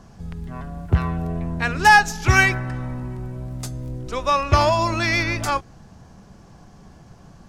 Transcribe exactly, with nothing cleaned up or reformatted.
And let's drink to the lowly of